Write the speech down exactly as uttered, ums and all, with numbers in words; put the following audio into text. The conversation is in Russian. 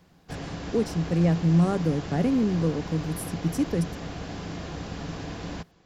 Очень приятный молодой парень, ему было около двадцати пяти, то есть